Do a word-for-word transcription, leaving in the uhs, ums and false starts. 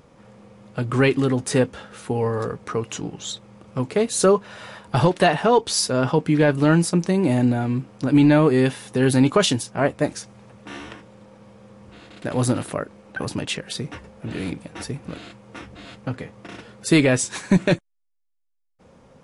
a great little tip for Pro Tools. Okay, so I hope that helps. I uh, hope you guys learned something, and um, let me know if there's any questions. Alright, thanks. That wasn't a fart. That was my chair. See? I'm doing it again. See? Look. Okay. See you guys.